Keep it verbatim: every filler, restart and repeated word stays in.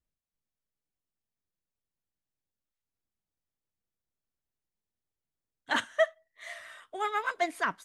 อ้วนว่ามันเป็นศัพท์